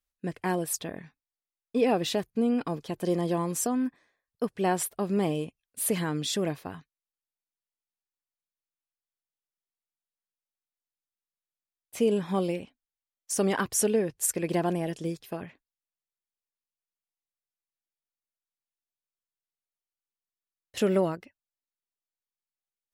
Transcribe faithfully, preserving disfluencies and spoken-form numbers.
McAllister. I översättning av Katarina Jansson, uppläst av mig, Siham Shurafa. Till Holly, som jag absolut skulle gräva ner ett lik för. Prolog.